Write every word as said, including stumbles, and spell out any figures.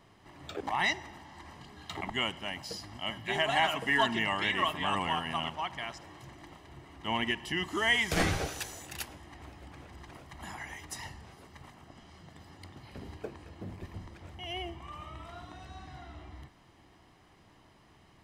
Ryan? I'm good, thanks. I've Dude, had half a beer in me already from the earlier, on, you know. On the podcast. Don't want to get too crazy. All right.